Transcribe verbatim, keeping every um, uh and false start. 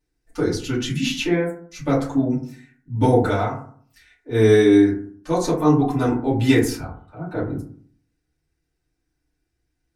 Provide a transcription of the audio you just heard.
To jest rzeczywiście w przypadku Boga to, co Pan Bóg nam obiecał, tak? A więc